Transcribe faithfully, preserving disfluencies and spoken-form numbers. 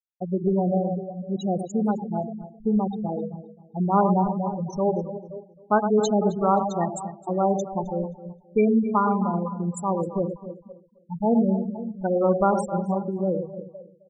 of the D N A, which has too much head, too much bite, and not enough neck and shoulders, but which has a broad chest, a large pepper, thin, fine knife, and solid hips, a homely but a robust and healthy race,